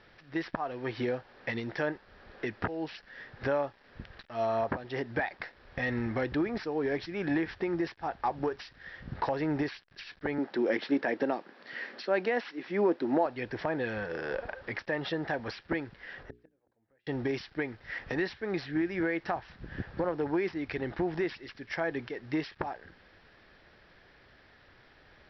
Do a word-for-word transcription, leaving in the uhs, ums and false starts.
this part over here, and in turn it pulls the uh, plunger head back. And by doing so, you're actually lifting this part upwards, causing this spring to actually tighten up. So I guess if you were to mod, you have to find a extension type of spring instead of a compression based spring. And this spring is really very tough. One of the ways that you can improve this is to try to get this part